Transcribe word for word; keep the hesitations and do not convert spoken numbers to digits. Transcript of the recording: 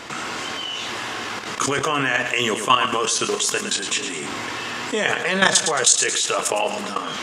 Click on that and you'll find most of those things that you need. Yeah, and that's why I stick stuff all the time.